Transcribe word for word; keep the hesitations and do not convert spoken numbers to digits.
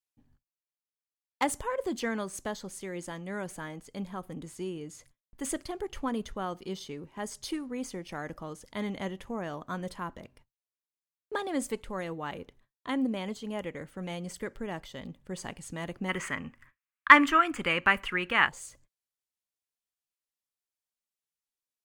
As part of the journal's special series on neuroscience in Health and Disease, the September twenty twelve issue has two research articles and an editorial on the topic. My name is Victoria White. I'm the managing editor for manuscript production for Psychosomatic Medicine. I'm joined today by three guests.